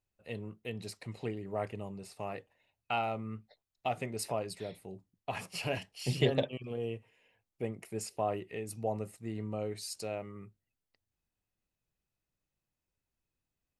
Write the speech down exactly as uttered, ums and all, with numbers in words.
in in just completely ragging on this fight. Um, I think this fight is dreadful. I Yeah. genuinely think this fight is one of the most um